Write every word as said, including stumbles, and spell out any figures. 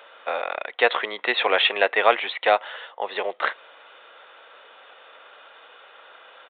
euh, quatre unités sur la chaîne latérale jusqu'à environ